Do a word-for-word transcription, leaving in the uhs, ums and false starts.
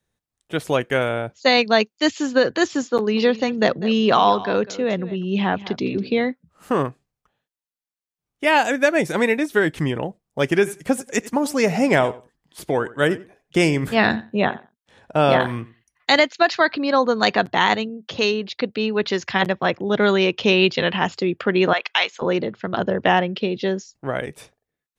Just like uh saying like this is the this is the leisure thing that we all go to and we have to do here. Huh. Yeah, I mean, that makes I mean it is very communal. Like it is because it's mostly a hangout sport, right? Game. Yeah, yeah. Um yeah. And it's much more communal than like a batting cage could be, which is kind of like literally a cage and it has to be pretty like isolated from other batting cages. Right.